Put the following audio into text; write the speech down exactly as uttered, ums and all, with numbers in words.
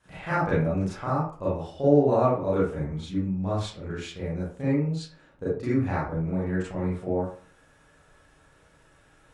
happened on the top of a whole lot of other things. You must understand the things that do happen when you're twenty-four.